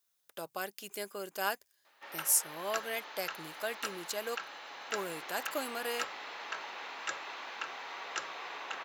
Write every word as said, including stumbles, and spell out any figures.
लॅपटॉपार कितें करतात तें सगळें टॅक्निकल टिमीचे लोक पळयतात खंय मरे?